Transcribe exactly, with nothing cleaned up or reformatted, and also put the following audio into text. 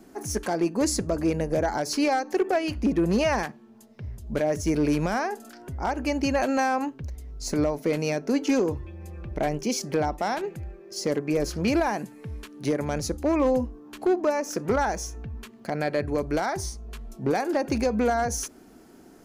sekaligus sebagai negara Asia terbaik di dunia. Brazil lima, Argentina enam, Slovenia tujuh, Prancis delapan, Serbia sembilan, Jerman sepuluh, Kuba sebelas, Kanada dua belas, Belanda tiga belas,